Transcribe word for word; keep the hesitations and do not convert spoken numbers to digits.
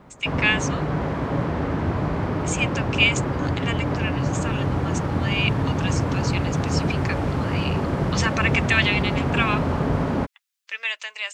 En este caso, siento que es, la lectura nos está hablando más como de otra situación específica, como de, o sea, para que te vaya bien en el trabajo, primero tendrías